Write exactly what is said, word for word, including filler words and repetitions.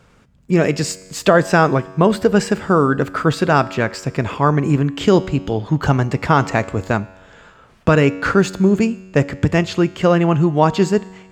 You know, it just starts out like, most of us have heard of cursed objects that can harm and even kill people who come into contact with them. But a cursed movie that could potentially kill anyone who watches it